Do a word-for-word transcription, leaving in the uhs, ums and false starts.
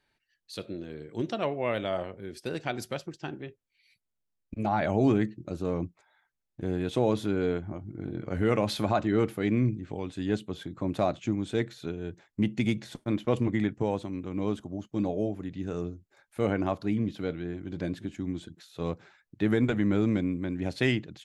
sådan øh, undrer dig over, eller øh, stadig har lidt spørgsmålstegn ved? Nej, overhovedet ikke. Altså, øh, jeg så også, øh, øh, og hørte også svaret i øvrigt for inden, i forhold til Jespers kommentar til tyve mod seks. Øh, mit, det gik, sådan et spørgsmål gik lidt på os, om det var noget, der skulle bruges på Norge, fordi de havde førhen haft rimelig svært ved, ved det danske tyve mod seks. Så det venter vi med, men, men vi har set, at